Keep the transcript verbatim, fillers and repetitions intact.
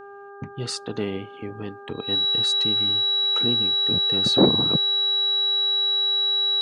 Yesterday he went to an S T D clinic to test for herpes.